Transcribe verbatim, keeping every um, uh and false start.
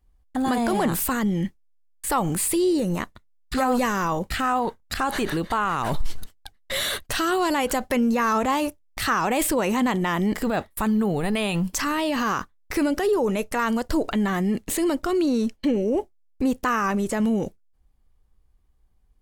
มันก็เหมือนฟันสองซี่อย่างเงี้ยยาวๆข้าวข้าวติดหรือเปล่าข้าวอะไรจะเป็นยาวได้ขาวได้สวยขนาดนั้นคือแบบฟันหนูนั่นเองใช่ค่ะคือมันก็อยู่ในกลางวัตถุอันนั้นซึ่งมันก็มีหูมีตามีจมูก